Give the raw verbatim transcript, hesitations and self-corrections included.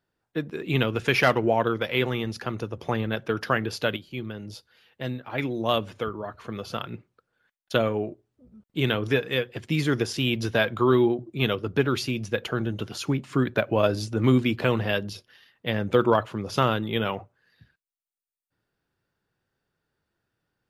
you know, the fish out of water, the aliens come to the planet, they're trying to study humans. And I love Third Rock from the Sun. So, you know, the, if these are the seeds that grew, you know, the bitter seeds that turned into the sweet fruit that was the movie Coneheads and Third Rock from the Sun, you know,